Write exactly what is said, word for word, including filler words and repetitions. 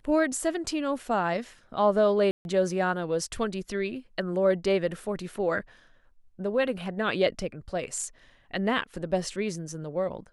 Poured seventeen oh five, although Lady Josiana was twenty-three and Lord David forty-four, the wedding had not yet taken place, and that for the best reasons in the world.